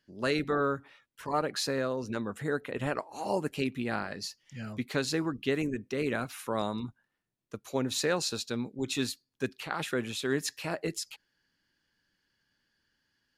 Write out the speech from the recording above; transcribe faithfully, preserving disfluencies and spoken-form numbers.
labor, product sales, number of haircuts. It had all the K P Is yeah. because they were getting the data from the point of sale system, which is the cash register. It's ca- it's